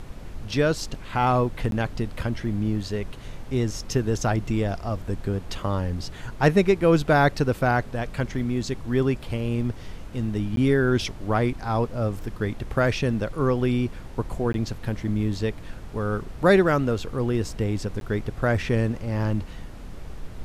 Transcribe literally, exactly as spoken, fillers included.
just how connected country music is to this idea of the good times. I think it goes back to the fact that country music really came in the years right out of the Great Depression. The early recordings of country music were right around those earliest days of the Great Depression, and